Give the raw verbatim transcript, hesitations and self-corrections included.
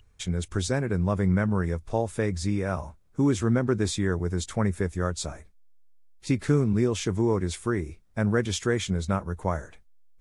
is presented in loving memory of Paul Feig Z L, who is remembered this year with his twenty-fifth yahrzeit. Tikkun Leil Shavuot is free, and registration is not required.